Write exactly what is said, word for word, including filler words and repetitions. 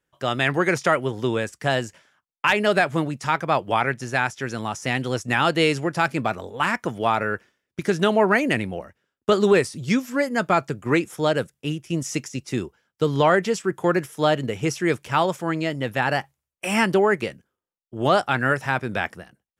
Um, and we're going to start with Louis, because I know that when we talk about water disasters in Los Angeles nowadays, we're talking about a lack of water because no more rain anymore. But Louis, you've written about the Great Flood of eighteen sixty-two, the largest recorded flood in the history of California, Nevada, and Oregon. What on earth happened back then?